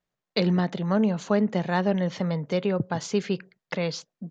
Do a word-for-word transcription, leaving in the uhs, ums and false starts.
El matrimonio fue enterrado en el cementerio Pacific Crest View.